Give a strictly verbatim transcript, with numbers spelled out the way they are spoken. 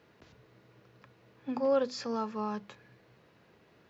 город салават